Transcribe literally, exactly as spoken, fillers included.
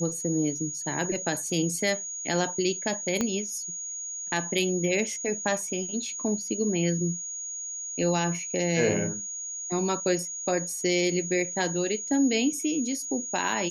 você mesmo, sabe? A paciência, ela aplica até nisso. Aprender a ser paciente consigo mesmo. Eu acho que é, É, é uma coisa que pode ser libertadora e também se desculpar